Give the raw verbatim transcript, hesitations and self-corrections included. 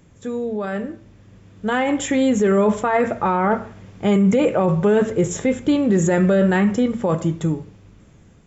two one nine three zero five R and date of birth is fifteen December nineteen forty two.